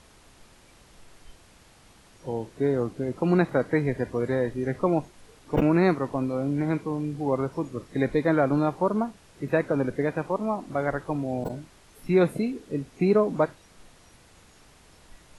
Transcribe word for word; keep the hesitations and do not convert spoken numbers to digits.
Ok, ok. Como una estrategia se podría decir. Es como, como un ejemplo, cuando un ejemplo un jugador de fútbol que le pega en la balón de una forma y sabe que cuando le pega de esa forma va a agarrar como sí o sí el tiro va.